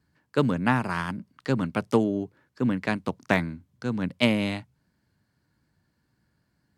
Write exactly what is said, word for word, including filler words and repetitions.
ก็เหมือนหน้าร้านก็เหมือนประตูก็เหมือนการตกแต่งก็เหมือนแอร์